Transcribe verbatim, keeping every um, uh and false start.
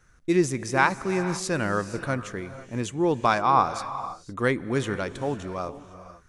It is exactly in the center of the country and is ruled by Oz, the great wizard I told you of.